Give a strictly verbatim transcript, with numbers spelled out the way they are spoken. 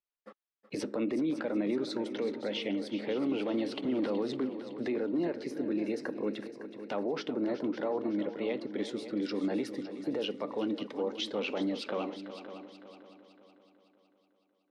Из-за пандемии коронавируса устроить прощание с Михаилом Жванецким не удалось бы, да и родные артисты были резко против того, чтобы на этом траурном мероприятии присутствовали журналисты и даже поклонники творчества Жванецкого.